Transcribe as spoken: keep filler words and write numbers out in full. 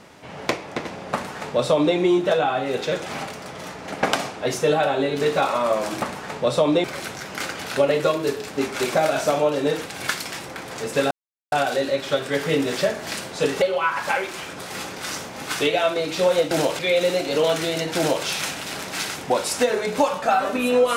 But something me tell her here, check. I still had a little bit of um but something when I dumped the, the, the can of salmon in it, I still had a little extra drip in the check. So the tail watery. So you gotta make sure you do too much drain in it, you don't drain it too much. But still we put carbine one